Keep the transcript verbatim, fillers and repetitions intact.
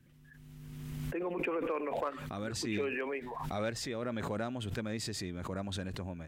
Tengo mucho retorno, Juan. A ver si yo mismo. A ver si ahora mejoramos. Usted me dice si mejoramos en estos momentos.